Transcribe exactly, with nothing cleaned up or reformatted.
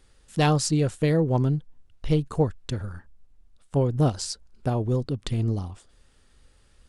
If thou see a fair woman, pay court to her, for thus thou wilt obtain love.